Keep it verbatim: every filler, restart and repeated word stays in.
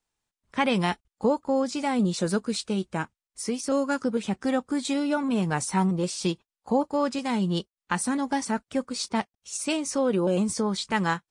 彼が高校時代に所属していた吹奏楽部ひゃくろくじゅうよんめいが参列し、高校時代に浅野が作曲した四川僧侶を演奏したが、